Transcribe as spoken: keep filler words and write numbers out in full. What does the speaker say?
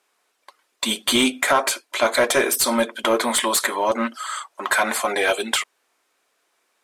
Die G-Cut-Plakette ist somit bedeutungslos geworden und kann von der Windrush